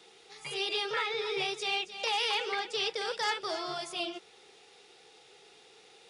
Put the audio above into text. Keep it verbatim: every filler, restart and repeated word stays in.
సిరిమల్లె చెట్టేమో చితుక పూసిన్